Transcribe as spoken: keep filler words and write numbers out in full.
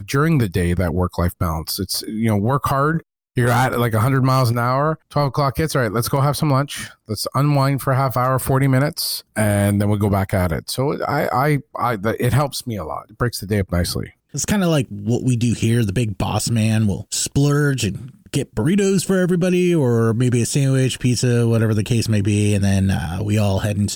during the day, that work-life balance. It's, you know, work hard. You're at like one hundred miles an hour, twelve o'clock hits. All right, let's go have some lunch. Let's unwind for a half hour, forty minutes, and then we'll go back at it. So I, I, I, it helps me a lot. It breaks the day up nicely. It's kind of like what we do here. The big boss man will splurge and get burritos for everybody, or maybe a sandwich, pizza, whatever the case may be. And then uh, we all head into